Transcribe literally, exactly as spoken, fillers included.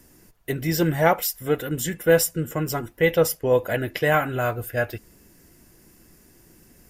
In diesem Herbst wird im Südwesten von Sankt Petersburg eine Kläranlage fertig.